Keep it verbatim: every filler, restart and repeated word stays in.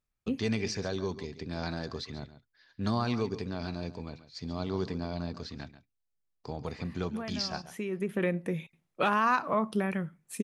Tiene que ser algo que tenga ganas de cocinar. No algo que tenga ganas de comer, sino algo que tenga ganas de cocinar. Como por ejemplo Bueno, pizza. sí, es diferente. Ah, oh, claro, sí.